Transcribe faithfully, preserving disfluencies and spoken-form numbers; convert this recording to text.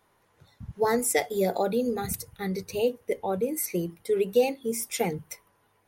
Once a year Odin must undertake the Odin Sleep to regain his strength.